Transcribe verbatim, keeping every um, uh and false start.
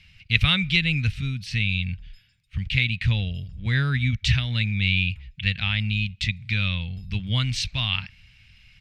if I'm getting the food scene from Katie Cole, where are you telling me that I need to go? The one spot